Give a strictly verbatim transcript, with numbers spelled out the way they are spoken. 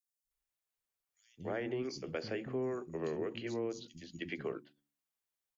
Riding a bicycle over rocky roads is difficult.